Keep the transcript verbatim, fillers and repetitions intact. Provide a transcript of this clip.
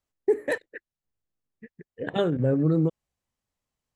Abi ben bunun